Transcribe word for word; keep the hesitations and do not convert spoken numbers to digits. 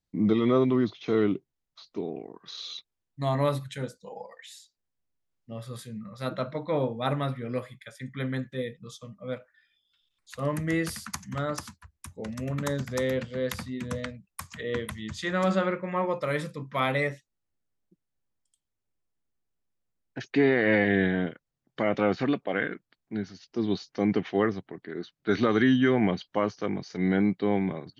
De la nada no voy a escuchar el Stores. No, no vas a escuchar Stores. No, eso sí, no. O sea, tampoco armas biológicas, simplemente lo son. A ver, zombies más comunes de Resident Evil. Sí, no vas a ver cómo algo atraviesa tu pared. Es que eh, para atravesar la pared necesitas bastante fuerza porque es, es ladrillo, más pasta, más cemento, más